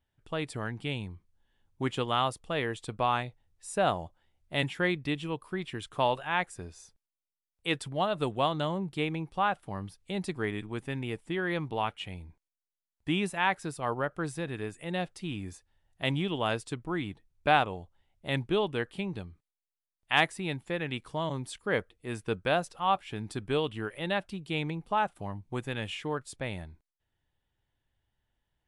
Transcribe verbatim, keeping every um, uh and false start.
play-to-earn game, which allows players to buy, sell, and trade digital creatures called Axis. It's one of the well-known gaming platforms integrated within the Ethereum blockchain. These Axis are represented as N F Ts and utilized to breed, battle, and build their kingdom. Axie Infinity Clone Script is the best option to build your N F T gaming platform within a short span.